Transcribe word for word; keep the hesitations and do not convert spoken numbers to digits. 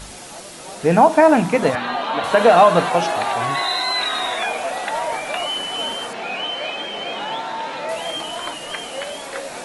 لان هو فعلا كده يعني محتاجه اقعد اتفشخر، فاهم؟